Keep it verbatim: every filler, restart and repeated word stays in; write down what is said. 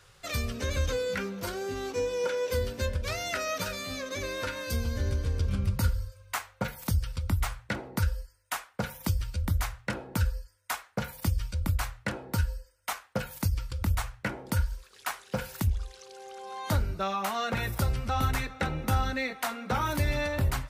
ತಂದಾನೆ ತಂದಾನೆ ತಂದಾನೆ ತಂದಾನೆ